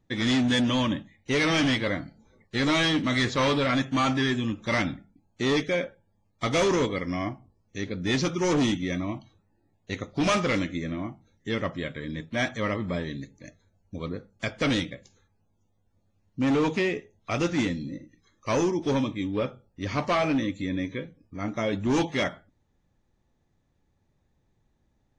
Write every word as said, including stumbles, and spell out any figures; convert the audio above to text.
ගෙනින් දෙන්න ඕනේ. ඒක තමයි මේ කරන්නේ. ඒක තමයි මගේ සහෝදර අනිත් මාධ්‍යවේදීනුත් කරන්නේ. ඒක අගෞරව කරනවා. ඒක දේශද්‍රෝහී කියනවා. ඒක කුමන්ත්‍රණ කියනවා. ඒවට අපි යට වෙන්නෙත් නැහැ. ඒවට අපි බය වෙන්නෙත් නැහැ. මොකද ඇත්ත මේකයි. මේ ලෝකේ අද තියෙන්නේ කවුරු කොහොම කිව්වත් යහපාලනය කියන එක ලංකාවේ ජෝක් එකක්.